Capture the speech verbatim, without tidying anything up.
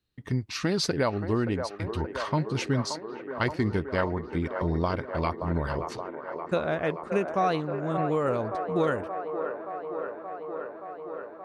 we can translate our learnings into accomplishments, I think that that would be a lot, a lot more helpful. So I'd put it probably in one word, word.